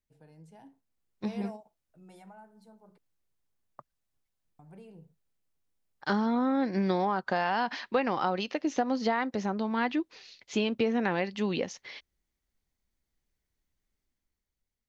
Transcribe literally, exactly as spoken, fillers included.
diferencia, Ujú. pero me llama la atención porque abril. Ah, no, acá, bueno, ahorita que estamos ya empezando mayo, sí empiezan a haber lluvias.